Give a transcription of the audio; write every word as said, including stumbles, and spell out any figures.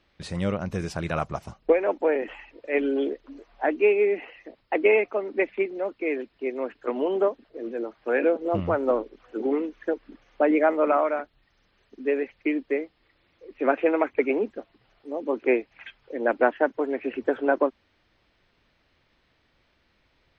el señor antes de salir a la plaza? Bueno, pues el, hay que hay que decir, ¿no?, que, que nuestro mundo, el de los toreros, ¿no?, mm. cuando según se va llegando la hora de vestirte, se va haciendo más pequeñito, ¿no? Porque en la plaza pues necesitas una